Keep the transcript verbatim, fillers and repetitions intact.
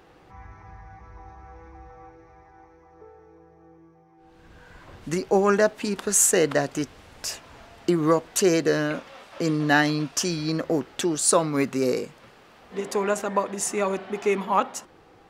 The older people said that it erupted uh, in nineteen oh two, somewhere there. They told us about the sea, how it became hot.